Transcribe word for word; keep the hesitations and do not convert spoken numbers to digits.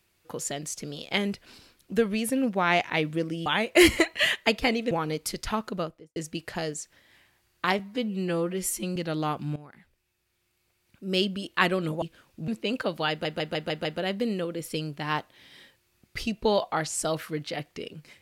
sense to me. And the reason why I really, why I can't even wanted to talk about this is because I've been noticing it a lot more. Maybe, I don't know, I think of why, but, but, but, but, but I've been noticing that people are self-rejecting.